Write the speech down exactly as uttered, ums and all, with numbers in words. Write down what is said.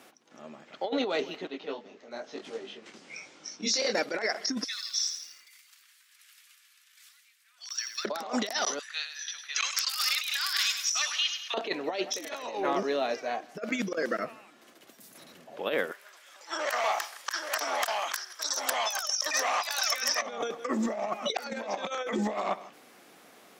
Oh my god. Only way he could have killed me in that situation. You saying that, but I got two kills. Wow, calm down. Real good. Two kills. Don't follow any nines. Oh, he's fucking right there. I did not realize that. That'd be Blair, bro. Blair?